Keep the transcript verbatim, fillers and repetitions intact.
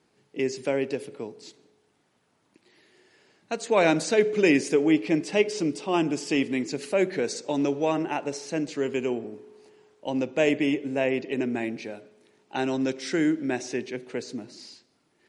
is very difficult. That's why I'm so pleased that we can take some time this evening to focus on the one at the centre of it all, on the baby laid in a manger, and on the true message of Christmas.